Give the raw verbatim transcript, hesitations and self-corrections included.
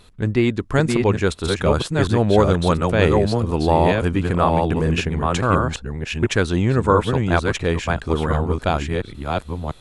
Indeed, the principle just discussed is no more than one phase of the law of economic diminishing returns, which has a universal application to the realm of value.